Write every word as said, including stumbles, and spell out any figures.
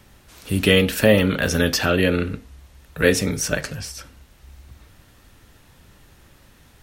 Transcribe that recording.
He gained fame as an Italian racing cyclist.